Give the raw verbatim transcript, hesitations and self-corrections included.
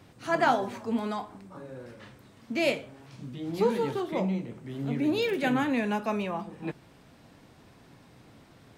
肌を拭くもので、そうそうそうそう、ビニールじゃないのよ中身は。